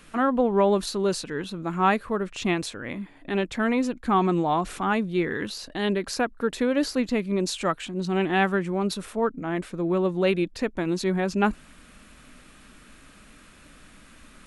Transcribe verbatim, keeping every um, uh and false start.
Honorable Roll of Solicitors of the High Court of Chancery, and attorneys at common law five years, and except gratuitously taking instructions on an average once a fortnight for the will of Lady Tippins, who has nothing